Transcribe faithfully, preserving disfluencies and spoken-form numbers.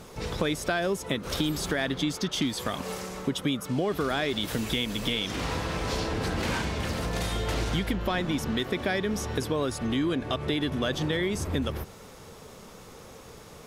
play styles, and team strategies to choose from, which means more variety from game to game. You can find these mythic items as well as new and updated legendaries in the